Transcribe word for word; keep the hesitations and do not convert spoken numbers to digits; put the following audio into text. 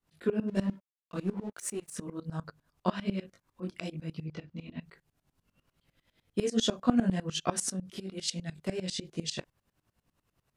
Különben a juhok szétszóródnak, ahelyett, hogy egybegyűjtetnének. Jézus a kananeus asszony kérésének teljesítése